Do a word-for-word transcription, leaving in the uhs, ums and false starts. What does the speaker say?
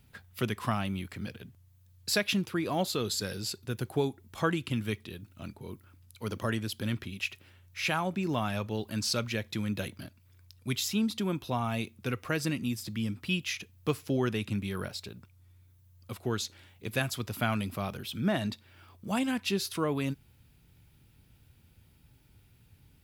for the crime you committed. Section three also says that the, quote, party convicted, unquote, or the party that's been impeached, shall be liable and subject to indictment, which seems to imply that a president needs to be impeached before they can be arrested. Of course, if that's what the Founding Fathers meant, why not just throw in